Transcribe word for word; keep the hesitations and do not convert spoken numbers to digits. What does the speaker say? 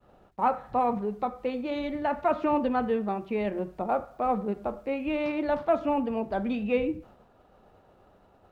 Papa veut pas payer la façon de ma devantière. Papa veut pas payer la façon de mon tablier.